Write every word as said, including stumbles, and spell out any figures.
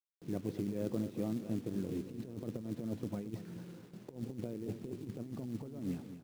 y la posibilidad de conexión entre los distintos departamentos de nuestro país con Punta del Este y también con Colonia.